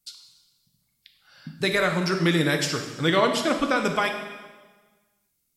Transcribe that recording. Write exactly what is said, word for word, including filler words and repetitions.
they get a hundred million extra, and they go, I'm just going to put that in the bank.